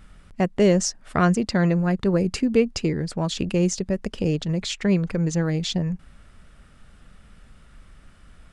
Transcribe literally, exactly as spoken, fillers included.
At this, Phronsie turned and wiped away two big tears while she gazed up at the cage in extreme commiseration.